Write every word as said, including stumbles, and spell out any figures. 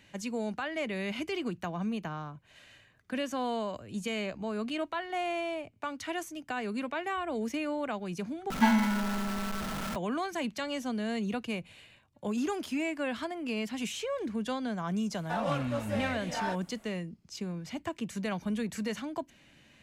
가지고 온 빨래를 해드리고 있다고 합니다. 그래서 이제 뭐 여기로 빨래방 차렸으니까 여기로 빨래하러 오세요라고 이제 홍보. 언론사 입장에서는 이렇게 어, 이런 기획을 하는 게 사실 쉬운 도전은 아니잖아요. 음. 왜냐면 지금 어쨌든 지금 세탁기 두 대랑 건조기 두 대 산 것